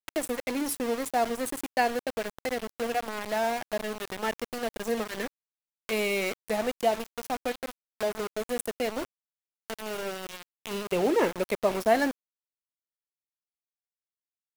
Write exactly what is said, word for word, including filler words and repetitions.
ese es el insumo que estábamos necesitando. ¿Te acuerdas que teníamos programada la, la reunión de marketing la otra semana? Eh, déjame ya mismo saco las notas de este tema uh, y de una, lo que podamos adelantar.